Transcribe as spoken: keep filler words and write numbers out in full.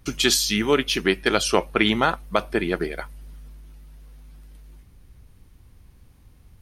successivo ricevette la sua prima batteria vera.